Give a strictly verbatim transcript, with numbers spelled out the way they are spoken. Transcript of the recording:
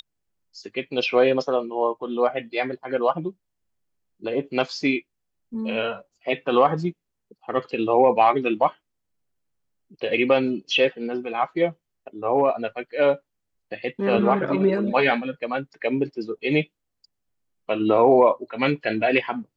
سكتنا شويه مثلا ان هو كل واحد يعمل حاجه لوحده، لقيت نفسي مم. آه، في حته لوحدي، اتحركت اللي هو بعرض البحر، تقريبا شايف الناس بالعافيه، اللي هو انا فجاه في يا حته نهار لوحدي، ابيض. والميه عماله كمان تكمل تزقني. فاللي هو وكمان كان بقالي حبه